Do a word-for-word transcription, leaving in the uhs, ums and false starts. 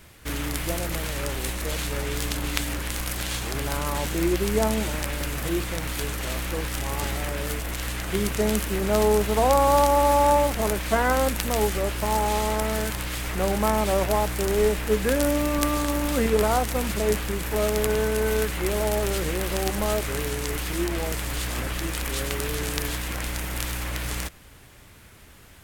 The gentleman earlier said Ray will now be the young man he thinks is so smart. He thinks he knows it all, while his parents knows apart. No matter what there is to do, he'll have some place to flirt. He'll order his old mother to wash his shirt.